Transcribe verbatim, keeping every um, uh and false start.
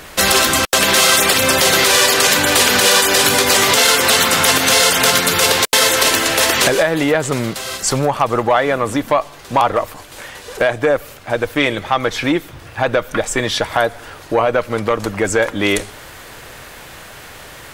الأهلي يهزم سموحة برباعية نظيفة مع الرأفة. أهداف هدفين لمحمد شريف، هدف لحسين الشحات، وهدف من ضربة جزاء ل